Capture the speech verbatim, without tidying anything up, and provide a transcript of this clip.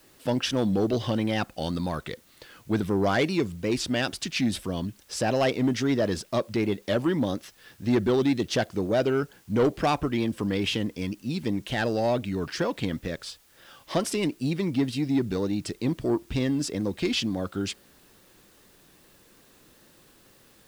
functional mobile hunting app on the market. With a variety of base maps to choose from, satellite imagery that is updated every month, the ability to check the weather, know property information, and even catalog your trail cam pics, HuntStand even gives you the ability to import pins and location markers